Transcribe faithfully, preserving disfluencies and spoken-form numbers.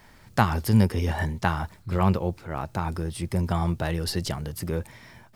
大真的可以很大 Grand Opera 大歌剧，跟刚刚白流师讲的这个